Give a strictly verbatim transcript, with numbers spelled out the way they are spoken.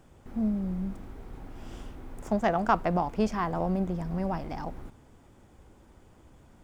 สงสัยต้องกลับไปบอกพี่ชายแล้วว่าไม่เลี้ยงไม่ไหวแล้ว